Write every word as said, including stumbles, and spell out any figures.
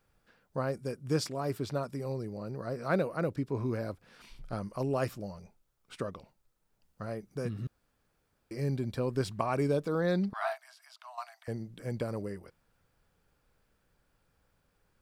right? That this life is not the only one, right? I know I know people who have um, a lifelong struggle, right? That mm-hmm. end until this body that they're in, right, is, is gone and, and, and done away with.